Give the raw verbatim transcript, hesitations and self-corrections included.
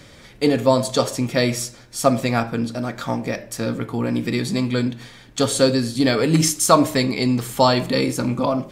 in advance, just in case something happens and I can't get to record any videos in England, just so there's, you know, at least something in the five days I'm gone.